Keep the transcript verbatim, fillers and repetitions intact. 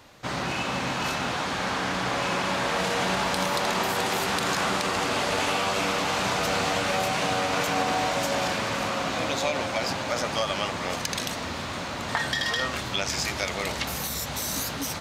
Uno solo, pasa, pasa toda la mano, pero la necesita el güero.